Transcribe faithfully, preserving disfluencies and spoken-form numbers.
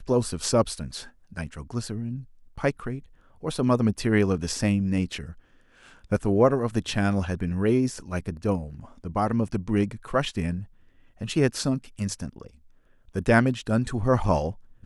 explosive substance, nitroglycerin, picrate, or some other material of the same nature, that the water of the channel had been raised like a dome, the bottom of the brig crushed in, and she had sunk instantly. The damage done to her hull,